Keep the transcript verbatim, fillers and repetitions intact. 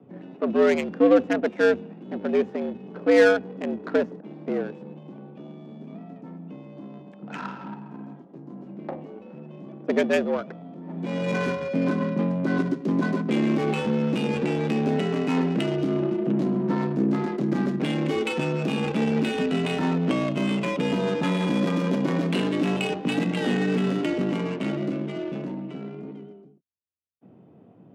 for brewing in cooler temperatures and producing clear and crisp beers. It's a good day's work.